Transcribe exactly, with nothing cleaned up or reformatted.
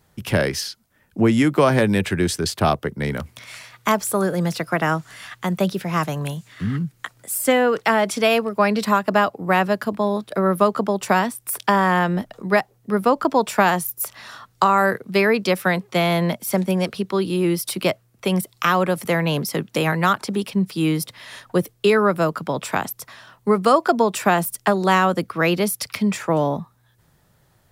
case. Will you go ahead and introduce this topic, Nina? Absolutely, Mister Cordell, and thank you for having me. Mm-hmm. So uh, today we're going to talk about revocable or revocable trusts. Um, re- revocable trusts are very different than something that people use to get things out of their name. So they are not to be confused with irrevocable trusts. Revocable trusts allow the greatest control